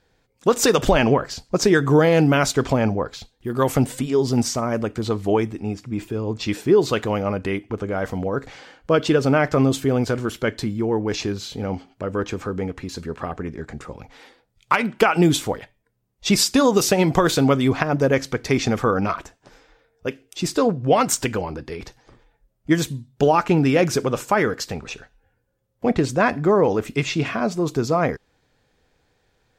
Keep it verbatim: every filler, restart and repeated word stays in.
Let's say the plan works. Let's say your grand master plan works. Your girlfriend feels inside like there's a void that needs to be filled. She feels like going on a date with a guy from work, but she doesn't act on those feelings out of respect to your wishes, you know, by virtue of her being a piece of your property that you're controlling. I got news for you. She's still the same person whether you have that expectation of her or not. Like, she still wants to go on the date. You're just blocking the exit with a fire extinguisher. Point is, that girl, if if she has those desires,